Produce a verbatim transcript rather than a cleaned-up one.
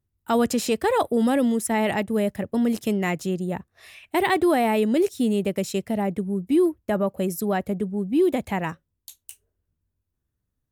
A wace shekara Umaru Musa Yar'adua ya karɓi mulkin Najeriya? Yar'adua ya yi mulki ne daga shekara dubu biyu da bakwai zuwa ta dubu biyu da tara.